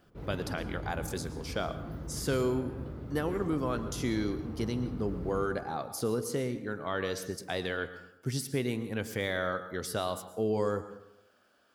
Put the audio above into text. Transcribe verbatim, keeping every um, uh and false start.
by the time you're at a physical show. So now we're going to move on to getting the word out. So let's say you're an artist that's either participating in a fair yourself, or